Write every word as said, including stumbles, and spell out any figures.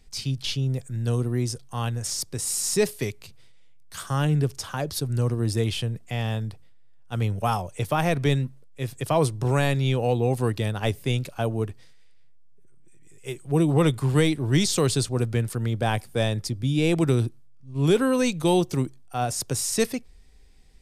teaching notaries on a specific kind of types of notarization. And I mean, wow, if I had been, if, if I was brand new all over again, I think I would, it, what, what a great resource this would have been for me back then to be able to literally go through a specific